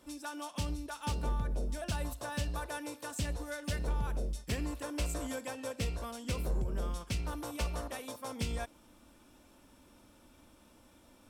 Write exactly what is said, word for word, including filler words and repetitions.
buttons are no under a card. Your lifestyle bad and it a set world record. Anytime you see you, girl, you dip on your phone. uh. And me, I wonder if I'm me.